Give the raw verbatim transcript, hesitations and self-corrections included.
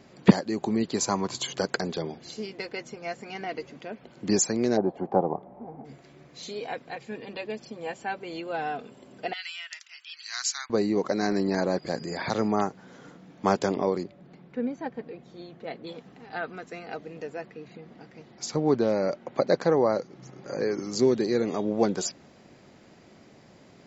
fyaɗe kuma yake sa mata cutar kanjamau. Shi dagacin ya san yana da cutar? Bai san yana da cutar ba. Shi a fim ɗin dagacin ya saba yi wa ƙananan yara fyaɗe ne? Ya saba yi wa ƙananan yara fyaɗe har ma matan aure. To me yasa ka ɗauki fyaɗe a matsayin abin da za ka yi fim a kai? Saboda faɗakarwa zo da irin abubuwan da